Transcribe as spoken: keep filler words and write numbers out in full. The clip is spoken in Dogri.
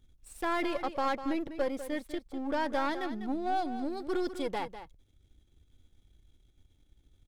साढ़े अपार्टमैंट परिसर च कूड़ादान मूंहों मूंह भरोचे दा ऐ।